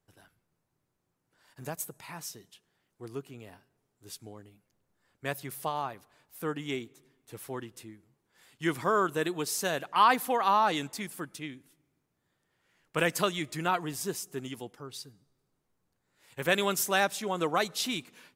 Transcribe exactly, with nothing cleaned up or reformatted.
to them. And that's the passage we're looking at this morning. Matthew five, thirty-eight to forty-two. You have heard that it was said, eye for eye and tooth for tooth. But I tell you, do not resist an evil person. If anyone slaps you on the right cheek,